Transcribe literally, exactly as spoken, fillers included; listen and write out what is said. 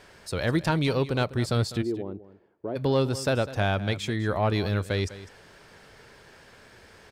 So every time you open up PreSonus Studio One, right below the Setup tab, make sure your audio interface